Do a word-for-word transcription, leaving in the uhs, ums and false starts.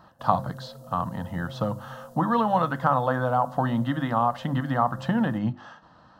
topics um, in here. So we really wanted to kind of lay that out for you and give you the option, give you the opportunity